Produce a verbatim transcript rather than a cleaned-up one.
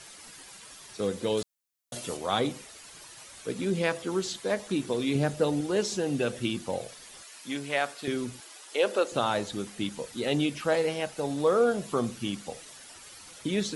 So it goes left to right. But you have to respect people. You have to listen to people. You have to empathize with people. And you try to have to learn from people. He used to